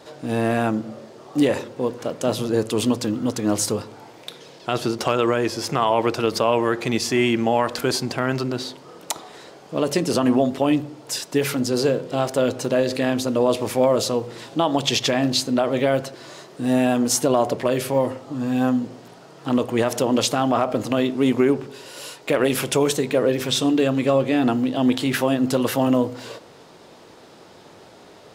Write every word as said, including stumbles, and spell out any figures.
Um, yeah, but that, that was it. There was nothing, nothing else to it. As for the title race, it's not over till it's over. Can you see more twists and turns in this? Well, I think there's only one point difference, is it, after today's games than there was before. So not much has changed in that regard. Um, it's still all to play for. Um, and look, we have to understand what happened tonight, regroup, get ready for Thursday, get ready for Sunday, and we go again, and we, and we keep fighting until the final